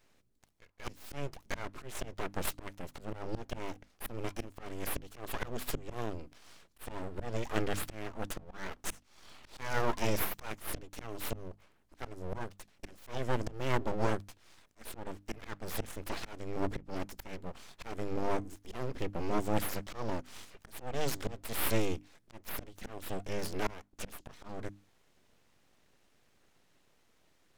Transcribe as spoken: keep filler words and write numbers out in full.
I think I appreciate that perspective because when I look at some of the infighting in city council, I was too young to really understand or to grasp how a stacked city council kind of worked in favor of the mayor, but worked sort of in opposition to having more people at the table, having more young people, more voices of color. So it is good to see that city council is not just a hold